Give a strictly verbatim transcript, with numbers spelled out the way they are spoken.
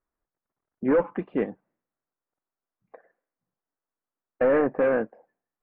Yoktu ki. Evet, evet.